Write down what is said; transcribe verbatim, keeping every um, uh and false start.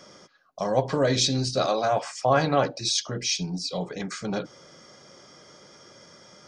are operations that allow finite descriptions of infinite